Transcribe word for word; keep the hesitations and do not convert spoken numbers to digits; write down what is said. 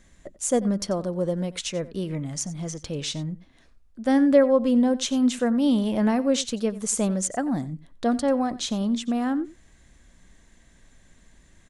said Matilda with a mixture of eagerness and hesitation. "Then there will be no change for me, and I wish to give the same as Ellen. Don't I want change, ma'am?"